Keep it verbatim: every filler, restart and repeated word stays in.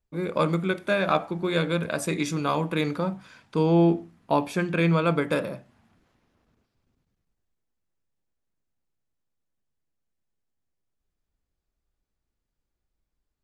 और मेरे को लगता है आपको कोई अगर ऐसे इशू ना हो ट्रेन का, तो ऑप्शन ट्रेन वाला बेटर है।